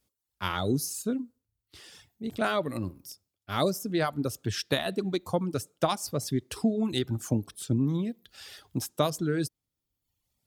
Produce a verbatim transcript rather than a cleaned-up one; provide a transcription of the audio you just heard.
Außer wir glauben an uns. Außer wir haben das Bestätigung bekommen, dass das, was wir tun, eben funktioniert und das löst